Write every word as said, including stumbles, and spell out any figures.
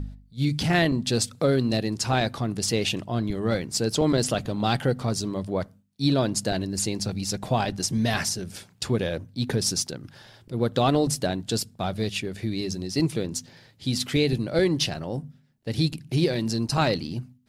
you can just own that entire conversation on your own. So it's almost like a microcosm of what Elon's done, in the sense of he's acquired this massive Twitter ecosystem. But what Donald's done, just by virtue of who he is and his influence, he's created an own channel that he he owns entirely.